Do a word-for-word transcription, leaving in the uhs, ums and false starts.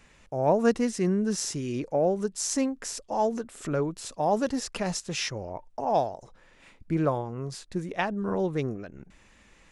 All that is in the sea, all that sinks, all that floats, all that is cast ashore, all belongs to the Admiral of England.